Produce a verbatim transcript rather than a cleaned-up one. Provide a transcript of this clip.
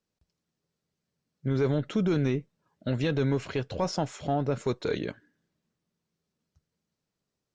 Nous avons tout donné, on vient de m'offrir trois cents francs d'un fauteuil.